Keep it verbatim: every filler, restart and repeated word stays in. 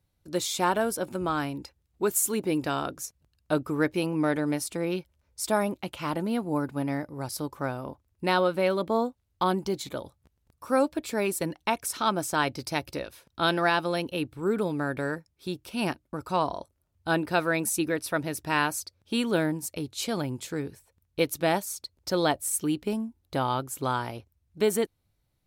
The Shadows of the Mind with Sleeping Dogs, a gripping murder mystery starring Academy Award winner Russell Crowe. Now available on digital. Crowe portrays an ex-homicide detective unraveling a brutal murder he can't recall. Uncovering secrets from his past, he learns a chilling truth. It's best to let sleeping dogs lie. Visit